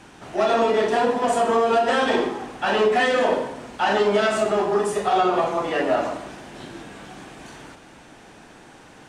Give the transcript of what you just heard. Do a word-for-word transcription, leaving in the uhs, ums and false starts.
wala mo be tan ko sa do la nyame ani kayro ani nyaasa do burisi alal ma ko ya nyama